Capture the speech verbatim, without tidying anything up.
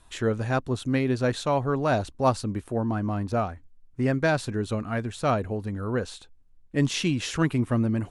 picture of the hapless maid as I saw her last blossom before my mind's eye, the ambassadors on either side holding her wrist, and she shrinking from them in